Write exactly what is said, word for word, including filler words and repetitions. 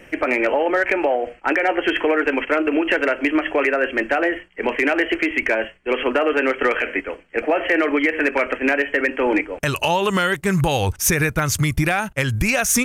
participan en el All-American Bowl han ganado sus colores demostrando muchas de las mismas cualidades mentales, emocionales y físicas de los soldados de nuestro ejército, el cual se enorgullece de patrocinar este evento único. El All-American Bowl se retransmitirá el día cinco